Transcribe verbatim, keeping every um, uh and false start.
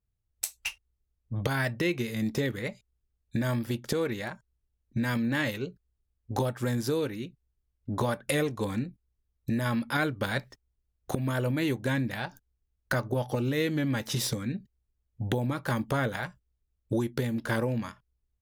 Bar dege Entebbe, nam Victoria, nam Nile, got Rwenzori, got Elgon, nam Albert, kumalo me Uganda, kagwoko lee me Murchison, boma Kampala, wi pem Karuma.